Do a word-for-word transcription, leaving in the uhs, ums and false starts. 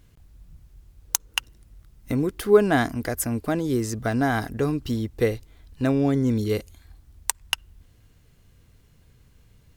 Mmutuo na nkatsankwan yɛ edziban a dɔm pii pɛ na wɔnyim yɛ.